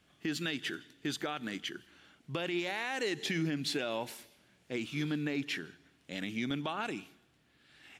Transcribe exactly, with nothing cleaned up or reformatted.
his nature, his God nature. But he added to himself a human nature and a human body.